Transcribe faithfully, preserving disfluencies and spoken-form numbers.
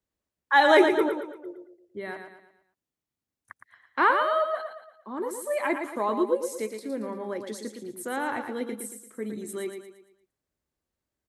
I like Yeah. Um, honestly, I'd probably stick to a normal, like, just a pizza. I feel like it's pretty easily